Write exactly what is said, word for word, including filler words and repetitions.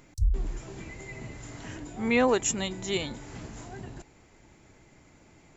мелочный день